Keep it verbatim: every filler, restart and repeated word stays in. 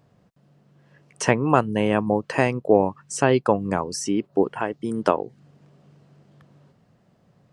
請問你有無聽過西貢牛屎砵喺邊度